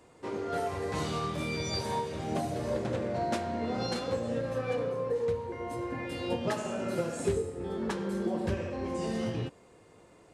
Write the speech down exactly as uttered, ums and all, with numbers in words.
On passe à la basse.